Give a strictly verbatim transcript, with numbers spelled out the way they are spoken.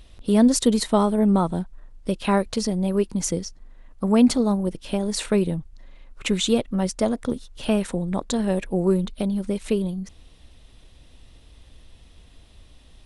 He understood his father and mother, their characters and their weaknesses, and went along with a careless freedom, which was yet most delicately careful not to hurt or wound any of their feelings.